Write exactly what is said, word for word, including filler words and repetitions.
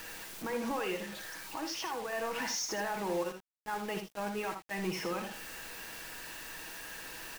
Mae'n hwyr, oes llawer o rhestr ar ôl na wnaethon ni orffen neithwr.